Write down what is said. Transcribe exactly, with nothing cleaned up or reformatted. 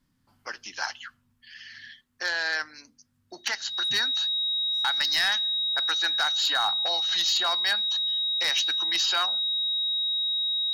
partidário. Um, o que é que se pretende? Amanhã apresentar-se-á oficialmente esta comissão